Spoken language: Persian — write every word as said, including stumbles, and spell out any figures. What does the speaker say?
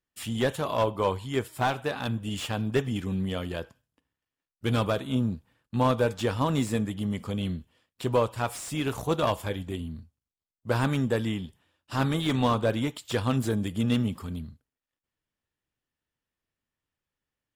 کیفیت آگاهی فرد اندیشنده بیرون می آید. بنابراین ما در جهانی زندگی می کنیم که با تفسیر خود آفریده ایم. به همین دلیل همه ما در یک جهان زندگی نمی کنیم.